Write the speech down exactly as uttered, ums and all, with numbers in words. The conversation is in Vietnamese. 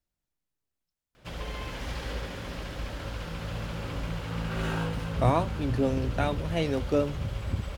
Có, bình thường tao cũng hay nấu cơm.